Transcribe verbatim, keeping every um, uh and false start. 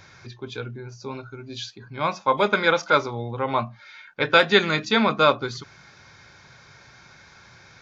Есть куча организационных и юридических нюансов. Об этом я рассказывал, Роман. Это отдельная тема, да, то есть